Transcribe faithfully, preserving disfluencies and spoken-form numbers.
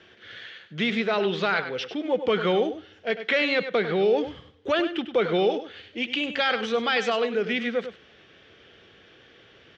Dívida à Luz Águas, como a pagou, a quem a pagou, quanto pagou e que encargos a mais além da dívida